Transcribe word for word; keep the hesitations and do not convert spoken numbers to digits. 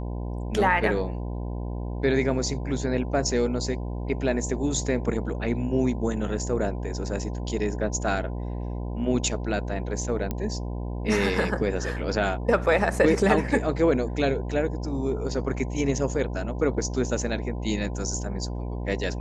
¿no? Claro. Pero, pero digamos, incluso en el paseo, no sé qué planes te gusten. Por ejemplo, hay muy buenos restaurantes. O sea, si tú quieres gastar mucha plata en restaurantes, eh, puedes hacerlo. O sea, Lo puedes hacer, pues, claro. aunque, aunque bueno, claro, claro que tú, o sea, porque tiene esa oferta, ¿no? Pero pues tú estás en Argentina, entonces también supongo que allá es